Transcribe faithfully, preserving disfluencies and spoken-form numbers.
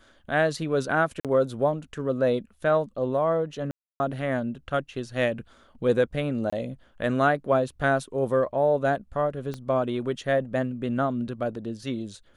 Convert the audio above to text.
as he was afterwards wont to relate, felt a large and broad hand touch his head where the pain lay, and likewise pass over all that part of his body which had been benumbed by the disease.